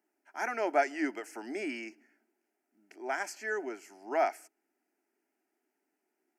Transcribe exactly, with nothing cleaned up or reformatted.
I don't know about you, but for me, last year was rough.